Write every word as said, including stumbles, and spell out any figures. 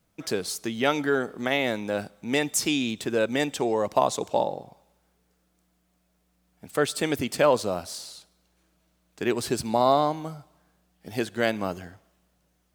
apprentice, the younger man, the mentee to the mentor, Apostle Paul. And First Timothy tells us that it was his mom and his grandmother